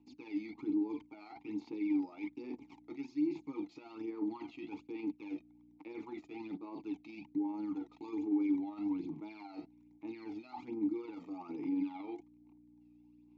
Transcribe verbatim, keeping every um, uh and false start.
that you could look back and say you liked it? Because these folks out here want you to think that everything about the Deke one or the Cloverway one was bad, and there's nothing good about it, you know?